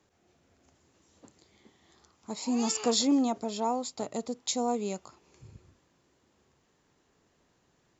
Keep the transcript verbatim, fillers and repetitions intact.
афина скажи мне пожалуйста этот человек